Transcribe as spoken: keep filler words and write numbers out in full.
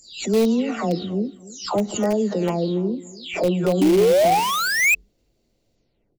Rémi Hadji, Osman Delaimi and Yanni